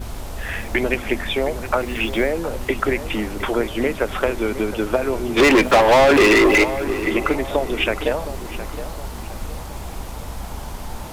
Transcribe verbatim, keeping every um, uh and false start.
Une réflexion individuelle et collective. Pour résumer, ça serait de, de, de valoriser les paroles et, et les connaissances de chacun,